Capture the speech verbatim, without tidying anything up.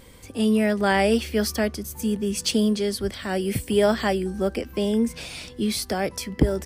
in your life. You'll start to see these changes with how you feel, how you look at things. You start to build